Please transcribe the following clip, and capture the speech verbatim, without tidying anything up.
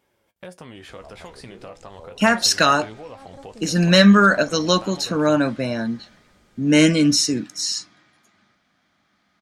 Cap Scott is a member of the local Toronto band Men in Suits.